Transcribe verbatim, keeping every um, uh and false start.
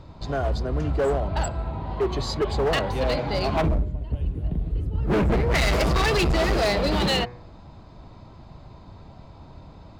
nerves, and then when you go on, oh. it just slips away. Absolutely. Yeah. It's why we do it. It's why we do it. We want to.